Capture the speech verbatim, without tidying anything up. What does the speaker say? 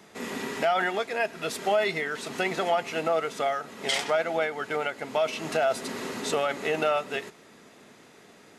Now when you're looking at the display here, some things I want you to notice are, you know, right away we're doing a combustion test. So I'm in uh, the